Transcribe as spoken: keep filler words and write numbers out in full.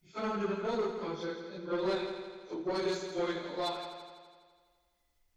He founded another project in Berlin, the Whitest Boy Alive.